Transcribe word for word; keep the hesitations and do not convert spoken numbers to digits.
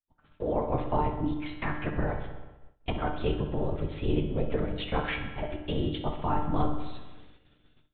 four or five weeks after birth, and are capable of receiving regular instruction at the age of five months.